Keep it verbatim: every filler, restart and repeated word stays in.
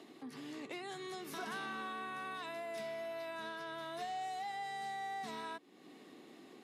in the valley.